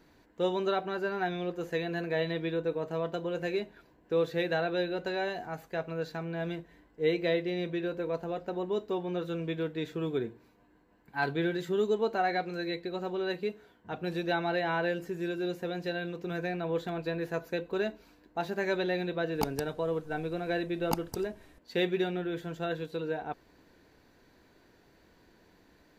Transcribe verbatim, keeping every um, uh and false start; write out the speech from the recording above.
তো বন্ধুরা আপনারা জানেন আমি মূলত সেকেন্ড হ্যান্ড গাড়ি নিয়ে ভিডিওতে কথাবার্তা বলে থাকি। তো সেই ধারাবাহিকতায় আজকে আপনাদের সামনে আমি এই গাড়িটি নিয়ে ভিডিওতে কথাবার্তা বলবো। তো বন্ধুরা জন্য ভিডিওটি শুরু করি। আর ভিডিওটি শুরু করবো তার আগে আপনাদেরকে একটি কথা বলে রাখি, আপনি যদি আমার এই আর L C zero zero seven channel নতুন হয়ে থাকেন অবশ্যই আমার চ্যানেলটি সাবস্ক্রাইব করে পাশে থাকা বেল আইকনটি বাজিয়ে দেবেন, যেন পরবর্তীতে আমি কোনো গাড়ি ভিডিও আপলোড করলে সেই ভিডিও নোটিফিকেশন সরাসরি চলে যায়।